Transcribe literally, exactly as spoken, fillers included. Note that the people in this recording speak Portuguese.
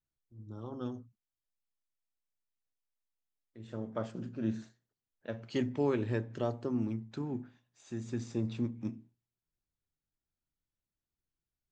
Não, não. Ele chama Paixão de Cristo. É porque, ele, pô, ele retrata muito. Você se sente.